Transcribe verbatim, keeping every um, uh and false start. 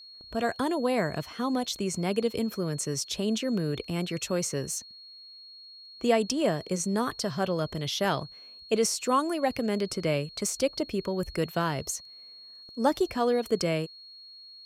but are unaware of how much these negative influences change your mood and your choices. The idea is not to huddle up in a shell. It is strongly recommended today to stick to people with good vibes. Lucky color of the day